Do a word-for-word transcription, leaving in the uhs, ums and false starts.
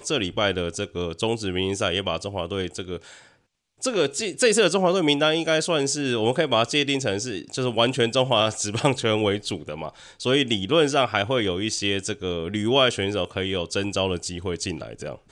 这礼拜的这个中职明星赛也把中华队这个这个这这次的中华队名单应该算是我们可以把它界定成是就是完全中华职棒球员为主的嘛，所以理论上还会有一些这个旅外选手可以有征召的机会进来这样。